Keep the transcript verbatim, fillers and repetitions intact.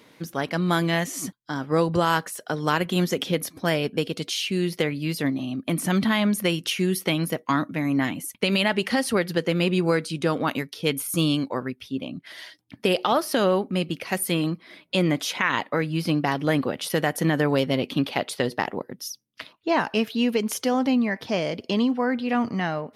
like Among Us, uh, Roblox, a lot of games that kids play, they get to choose their username. And sometimes they choose things that aren't very nice. They may not be cuss words, but they may be words you don't want your kids seeing or repeating. They also may be cussing in the chat or using bad language. So that's another way that it can catch those bad words. Yeah. If you've instilled in your kid any word you don't know,